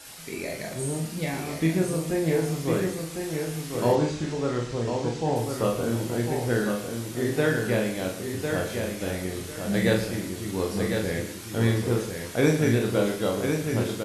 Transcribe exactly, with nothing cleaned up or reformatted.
big, I guess. Mm-hmm. Yeah. Because the thing is, is like, the thing is, is like all these people that are playing football and stuff, and I think they're they're, they're getting at the concussion thing. And I guess he he was. I guess. I mean, because I didn't think they did a better job. I didn't think they did a better